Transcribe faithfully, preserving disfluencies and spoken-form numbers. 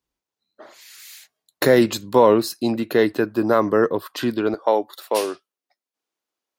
Caged balls indicated the number of children hoped for.